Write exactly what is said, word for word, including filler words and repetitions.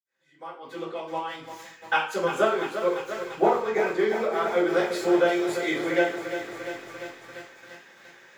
You might want to look online at some of those. But what we're going to do uh, over the next four days is we're going to